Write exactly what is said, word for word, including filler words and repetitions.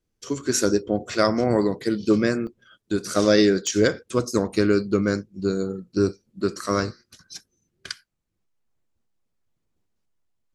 Je trouve que ça dépend clairement dans quel domaine de travail euh, tu es. Toi, tu es dans quel domaine de, de, de travail?